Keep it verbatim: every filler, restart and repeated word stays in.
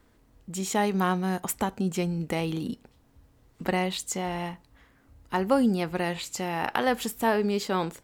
Dzisiaj mamy ostatni dzień daily. Wreszcie, albo i nie wreszcie, ale przez cały miesiąc